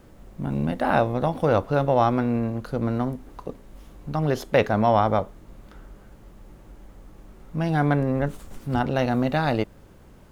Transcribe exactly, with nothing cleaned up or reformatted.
มันไม่ได้มันต้องคุยกับเพื่อนเพราะว่ามันคือมันต้องต้อง respect กันเพราะว่าแบบไม่งั้นมันนัดอะไรกันไม่ได้เลย